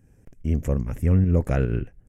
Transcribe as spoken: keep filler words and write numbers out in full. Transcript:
Información local.